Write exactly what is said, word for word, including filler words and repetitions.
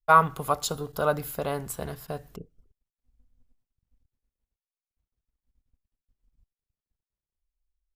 campo faccia tutta la differenza, in effetti.